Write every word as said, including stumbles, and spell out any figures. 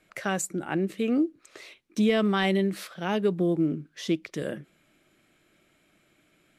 Podcasten anfing, dir meinen Fragebogen schickte.